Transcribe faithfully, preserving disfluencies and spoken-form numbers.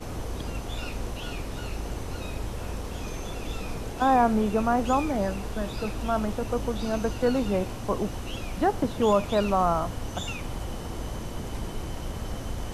Ai, amiga, mais ou menos, né? Porque ultimamente eu tô cozinhando daquele jeito. O- Já assistiu aquela